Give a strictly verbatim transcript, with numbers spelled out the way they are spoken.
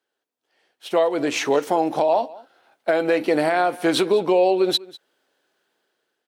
Start with a short phone call, and they can have physical gold and